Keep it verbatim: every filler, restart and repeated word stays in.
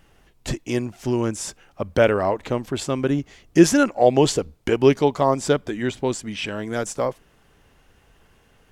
to influence a better outcome for somebody? Isn't it almost a biblical concept that you're supposed to be sharing that stuff?